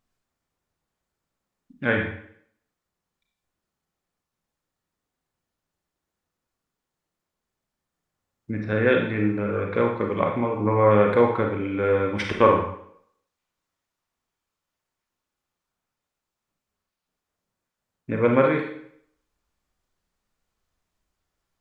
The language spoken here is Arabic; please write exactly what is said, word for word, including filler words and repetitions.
ايوه. متهيألي الكوكب الأحمر اللي هو كوكب المشتري. يبقى المريخ.